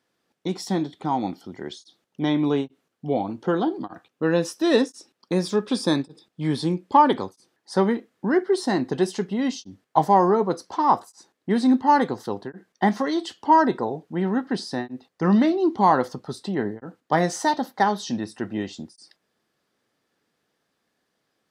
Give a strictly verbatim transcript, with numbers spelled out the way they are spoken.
extended Kalman filters, namely one per landmark, whereas this is represented using particles. So we represent the distribution of our robot's paths using a particle filter, and for each particle we represent the remaining part of the posterior by a set of Gaussian distributions.